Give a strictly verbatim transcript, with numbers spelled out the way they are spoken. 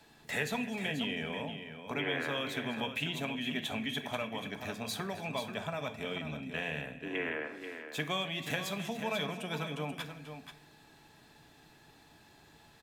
대선 국면이에요. 그러면서 지금 뭐 비정규직의 정규직화라고 하는 게 대선 슬로건 가운데 하나가 되어 있는데 지금 이 대선 후보나 이런 쪽에서는 좀